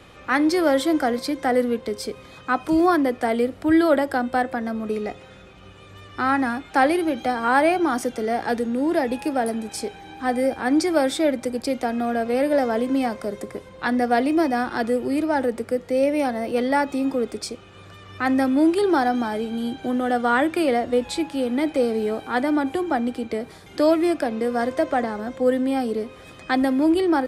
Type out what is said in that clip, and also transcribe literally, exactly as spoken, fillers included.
அஞ்சு வருஷம் கழித்து தளிர் விட்டுச்சு. அப்பவும் அந்த தளிர் புல்லோட கம்பேர் பண்ண முடியல. ஆனால் தளிர் விட்ட ஆறே மாதத்தில் அது நூறு அடிக்கு வளர்ந்துச்சு. அது அஞ்சு வருஷம் எடுத்துக்கிச்சு தன்னோட வேர்களை வலிமையாக்கிறதுக்கு. அந்த வலிமை தான் அது உயிர் வாழ்கிறதுக்கு தேவையான எல்லாத்தையும் கொடுத்துச்சு. அந்த மூங்கில் மரம் மாதிரி நீ உன்னோட வாழ்க்கையில் வெற்றிக்கு என்ன தேவையோ அதை மட்டும் பண்ணிக்கிட்டு தோல்வியை கண்டு வருத்தப்படாமல் பொறுமையாக இரு. அந்த மூங்கில் மர